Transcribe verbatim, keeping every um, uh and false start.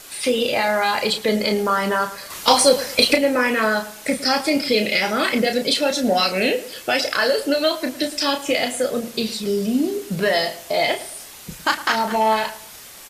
C-Ära, ich bin in meiner, auch so, ich bin in meiner Pistaziencreme-Ära, in der bin ich heute Morgen, weil ich alles nur noch mit Pistazie esse und ich liebe es. Aber